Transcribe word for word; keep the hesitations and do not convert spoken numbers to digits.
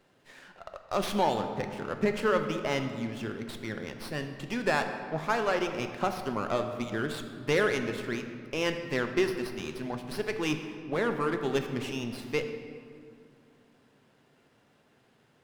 A smaller picture, a picture of the end user experience. And to do that, we're highlighting a customer of Veeder's, their industry, and their business needs, and more specifically, where vertical lift machines fit